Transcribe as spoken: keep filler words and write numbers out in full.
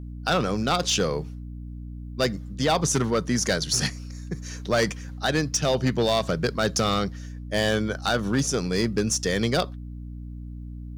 I don't know, not show. Like, the opposite of what these guys are saying. Like, I didn't tell people off, I bit my tongue, and I've recently been standing up